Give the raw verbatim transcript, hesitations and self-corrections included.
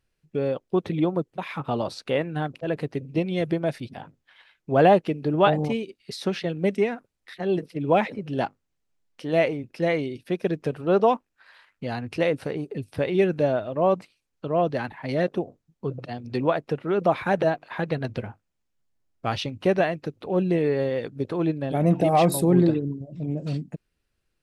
بقوت اليوم بتاعها، خلاص كأنها امتلكت الدنيا بما فيها. ولكن اه. دلوقتي السوشيال ميديا خلت الواحد لا، تلاقي تلاقي فكرة الرضا، يعني تلاقي الفقير, الفقير ده راضي، راضي عن حياته قدام. دلوقتي الرضا حاجة حاجة نادرة. فعشان كده انت تقول لي، بتقول ان يعني انت دي مش عاوز تقول لي موجودة. ان ان